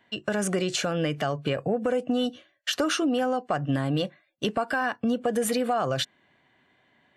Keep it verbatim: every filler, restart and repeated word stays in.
и разгоряченной толпе оборотней, что шумела под нами и пока не подозревала,